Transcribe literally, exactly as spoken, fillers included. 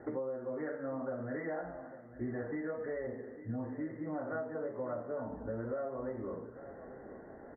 del gobierno de Almería y deciros que muchísimas gracias de corazón, de verdad lo digo.